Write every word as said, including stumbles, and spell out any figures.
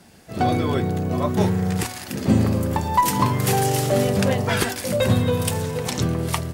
¿A dónde voy? ¿Abajo?